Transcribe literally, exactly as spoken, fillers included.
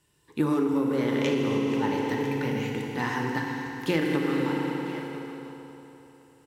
johon Robert ei ollut välittänyt perehdyttää häntä kertomalla